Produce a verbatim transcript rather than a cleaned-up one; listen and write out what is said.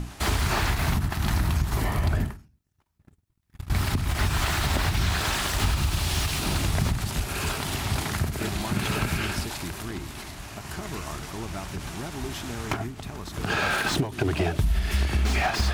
About this revolutionary new telescope. Smoked him again. Yes.